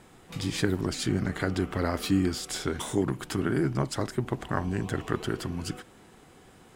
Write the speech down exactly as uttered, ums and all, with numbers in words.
Dzisiaj właściwie na każdej parafii jest chór, który no, całkiem poprawnie interpretuje tę muzykę.